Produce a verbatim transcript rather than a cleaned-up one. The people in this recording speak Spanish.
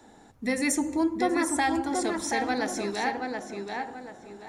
Desde su punto Desde más su alto punto se observa la ciudad, observa la ciudad